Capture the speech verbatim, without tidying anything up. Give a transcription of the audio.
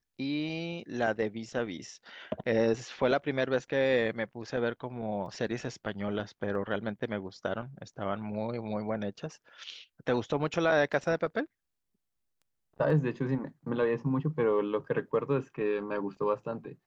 y la de Vis a Vis. Es, fue la primera vez que me puse a ver como series españolas, pero realmente me gustaron. Estaban muy, muy bien hechas. ¿Te gustó mucho la de Casa de Papel? ¿Sabes? De hecho, sí, me, me la vi hace mucho, pero lo que recuerdo es que me gustó bastante.